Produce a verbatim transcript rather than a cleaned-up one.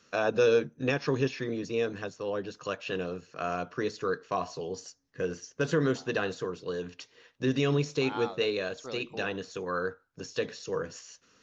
Uh, the Natural History Museum has the largest collection of uh, prehistoric fossils because that's where most of the dinosaurs lived. They're the only state wow, with a uh, state really cool. dinosaur, the Stegosaurus.